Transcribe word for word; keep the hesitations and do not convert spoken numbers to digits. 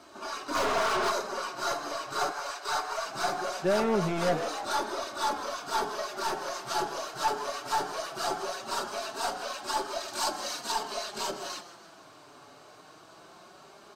Down here.